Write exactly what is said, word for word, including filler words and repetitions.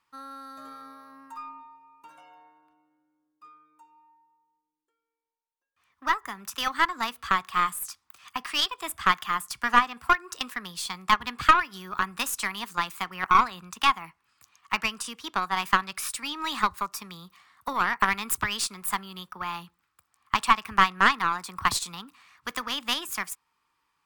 Welcome to the Ohana Life Podcast. I created this podcast to provide important information that would empower you on this journey of life that we are all in together. I bring to you people that I found extremely helpful to me or are an inspiration in some unique way. I try to combine my knowledge and questioning with the way they serve